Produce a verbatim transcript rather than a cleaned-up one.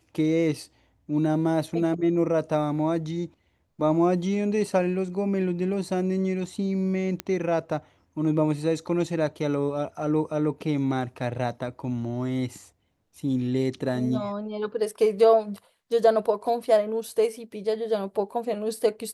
¿Qué es? Una más, una menos rata. Vamos allí. Vamos allí donde salen los gomelos de los andeñeros sin mente, rata. O nos vamos a desconocer aquí a lo, a, a lo, a lo que marca rata, como es, sin letra ni. No, ñero, pero es que yo, yo ya no puedo confiar en usted, si pilla, yo ya no puedo confiar en usted, que